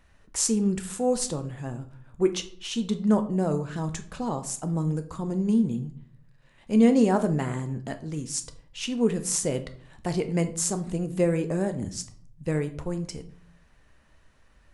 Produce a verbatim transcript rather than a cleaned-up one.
seemed forced on her, which she did not know how to class among the common meaning. In any other man, at least, she would have said that it meant something very earnest, very pointed.